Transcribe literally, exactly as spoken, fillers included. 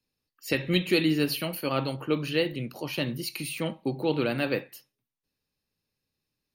Cette mutualisation fera donc l'objet d'une prochaine discussion au cours de la navette.